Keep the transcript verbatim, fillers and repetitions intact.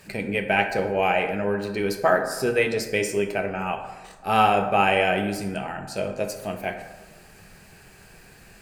couldn't get back to Hawaii in order to do his parts, so they just basically cut him out uh, by uh, using the arm. So that's a fun fact.